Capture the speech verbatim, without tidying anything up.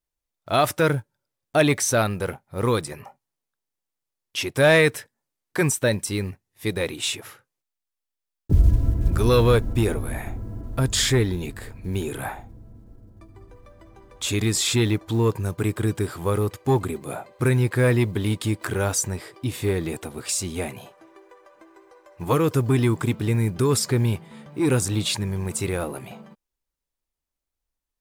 Автор Александр Родин. Читает Константин Федорищев. Глава первая. Отшельник мира. Через щели плотно прикрытых ворот погреба проникали блики красных и фиолетовых сияний. Ворота были укреплены досками и различными материалами.